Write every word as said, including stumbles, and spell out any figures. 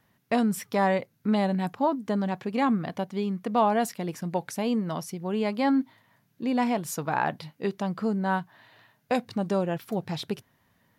önskar med den här podden och det här programmet att vi inte bara ska liksom boxa in oss i vår egen lilla hälsovärld utan kunna öppna dörrar, få perspektiv.